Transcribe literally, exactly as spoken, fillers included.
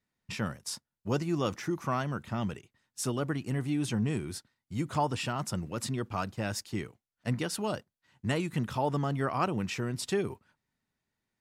Insurance. Whether you love true crime or comedy, celebrity interviews or news, you call the shots on what's in your podcast queue. And guess what? Now you can call them on your auto insurance too